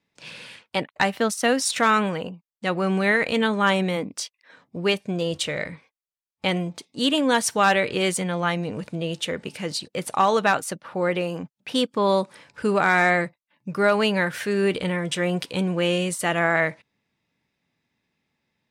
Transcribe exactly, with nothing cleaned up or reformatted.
And I feel so strongly that when we're in alignment with nature, and eating less water is in alignment with nature because it's all about supporting people who are growing our food and our drink in ways that are